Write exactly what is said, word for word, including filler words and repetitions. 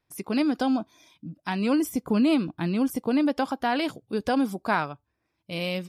סיכונים יותר, הניהול סיכונים, הניהול סיכונים בתוך התהליך הוא יותר מבוקר.